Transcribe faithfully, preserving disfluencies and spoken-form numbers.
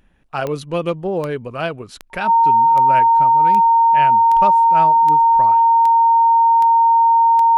I was but a boy, but I was captain of that company and puffed out with pride.